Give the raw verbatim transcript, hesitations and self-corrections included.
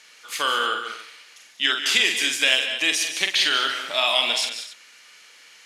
for your kids is that this picture uh, on this